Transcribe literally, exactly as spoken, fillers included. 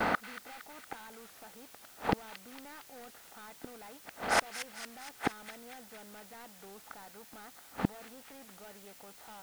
भित्रको तालु सहित वा बिना ओठ फाट्नुलाई सबैभन्दा सामान्य जन्मजात दोषका रूपमा वर्गीकृत गरिएको छ।